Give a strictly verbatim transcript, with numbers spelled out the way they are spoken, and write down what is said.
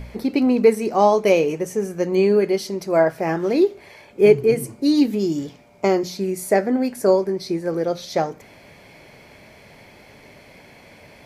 Keeping me busy all day. This is the new addition to our family. It mm-hmm. is Evie, and she's seven weeks old, and she's a little Sheltie.